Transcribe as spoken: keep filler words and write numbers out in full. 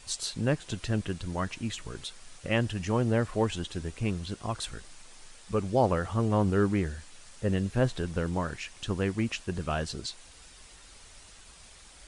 next attempted to march eastwards, and to join their forces to the king's at Oxford. But Waller hung on their rear, and infested their march till they reached the Devizes.